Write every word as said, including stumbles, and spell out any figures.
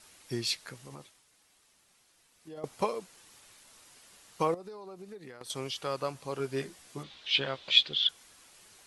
Değişik kafalar. Ya pa parodi olabilir ya. Sonuçta adam parodi bu şey yapmıştır.